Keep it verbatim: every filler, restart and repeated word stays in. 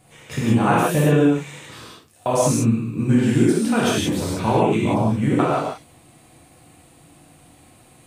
Kriminalfälle aus dem Milieu zum Teil, Sankt Pauli, eben auch im Milieu,